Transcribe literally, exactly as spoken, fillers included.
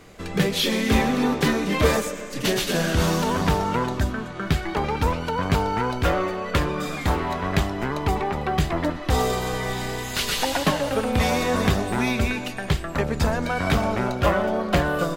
Make sure you do your best to get down. For nearly a week, every time I call her on